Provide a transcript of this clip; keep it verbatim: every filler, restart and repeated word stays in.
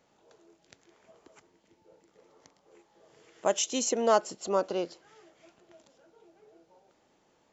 почти семнадцать смотреть